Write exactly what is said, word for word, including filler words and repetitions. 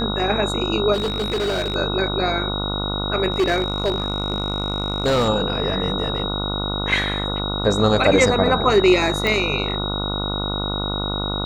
lentejas así, igual yo prefiero la verdad, la, la, la mentira coma. No, no, Janine, Janine. Pues no me Porque parece yo también lo podría hacer.